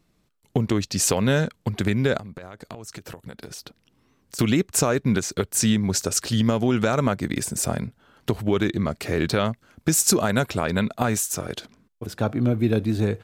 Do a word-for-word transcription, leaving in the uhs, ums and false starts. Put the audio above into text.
und durch die Sonne und Winde am Berg ausgetrocknet ist. Zu Lebzeiten des Ötzi muss das Klima wohl wärmer gewesen sein, doch wurde immer kälter bis zu einer kleinen Eiszeit. Es gab immer wieder diese